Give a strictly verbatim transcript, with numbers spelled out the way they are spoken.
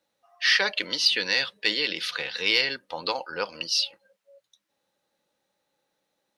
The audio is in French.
Chaque missionnaire payait les frais réels pendant leur mission.